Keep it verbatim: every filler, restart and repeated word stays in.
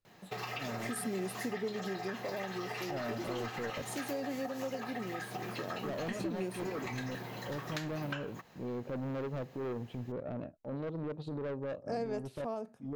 küsmüyoruz, tribe mi girdin falan diyorsunuz. Yani, evet, evet. Siz öyle yorumlara girmiyorsunuz yani. Ya ona da haklıyorum. Yani. O konuda hani e, kadınları haklıyorum çünkü hani onların yapısı biraz da evet, fark.